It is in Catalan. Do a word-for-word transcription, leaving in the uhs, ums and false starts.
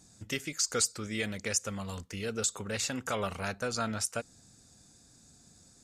Científics que estudien aquesta malaltia descobreixen que les rates han estat